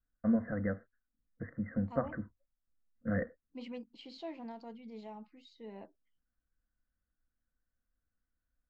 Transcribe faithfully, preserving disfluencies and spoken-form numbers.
Vraiment faire gaffe. Parce qu'ils sont Ah ouais? partout. Ouais. Mais je, me- je suis sûre que j'en ai entendu déjà. En plus, euh,